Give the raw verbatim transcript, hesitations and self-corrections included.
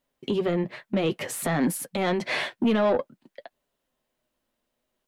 even make sense. And, you know,